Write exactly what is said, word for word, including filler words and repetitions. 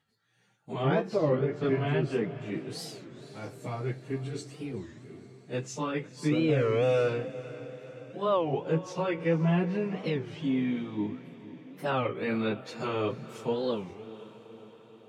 What? I thought it's a magic just, juice. I thought it could just heal you. It's like the, uh... Whoa, it's like, imagine if you got in a tub full of